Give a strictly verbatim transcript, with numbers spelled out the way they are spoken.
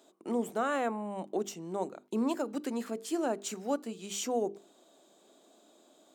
ну, знаем очень много. И мне как будто не хватило чего-то еще.